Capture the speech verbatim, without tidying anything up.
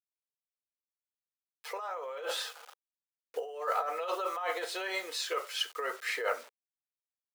Flowers or another magazine subscription.